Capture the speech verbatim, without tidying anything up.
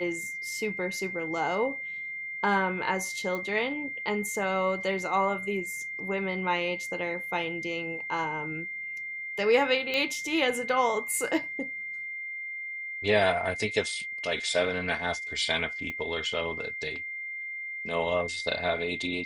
is super, super low um, as children. And so there's all of these women my age that are finding um, that we have A D H D as adults. Yeah, I think it's like seven and a half percent of people or so that they know of that have A D H D.